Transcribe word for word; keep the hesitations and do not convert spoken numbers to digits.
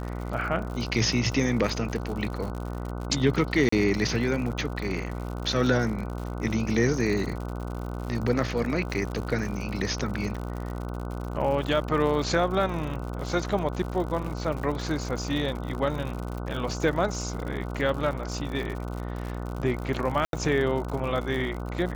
Ajá. Y que sí tienen bastante público. Y yo creo que les ayuda mucho que pues, hablan el inglés de, de buena forma y que tocan en inglés también. Oh, ya, pero se hablan, o sea, es como tipo Guns N' Roses, así, en, igual en, en los temas, eh, que hablan así de, de que el romance, o como la de, ¿qué,